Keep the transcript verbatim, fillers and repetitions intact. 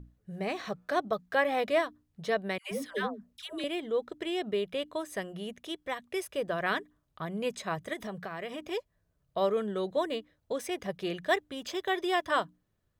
मैं हक्का बक्का रह गया जब मैंने सुना कि मेरे लोकप्रिय बेटे को संगीत की प्रैक्टिस के दौरान अन्य छात्र धमका रहे थे और उन लोगों ने उसे धकेल कर पीछे कर दिया था।